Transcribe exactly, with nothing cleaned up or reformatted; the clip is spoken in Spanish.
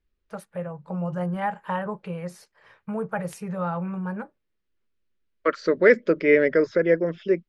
pero como dañar a algo que es muy parecido a un humano. Por supuesto que me causaría conflicto.